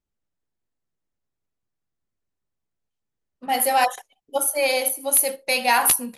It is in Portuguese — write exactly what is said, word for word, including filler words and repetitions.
Mas eu acho que você, se você pegar assim